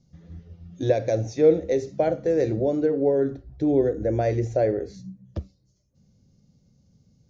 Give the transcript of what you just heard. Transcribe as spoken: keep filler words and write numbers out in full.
La canción es parte del Wonderworld Tour de Miley Cyrus.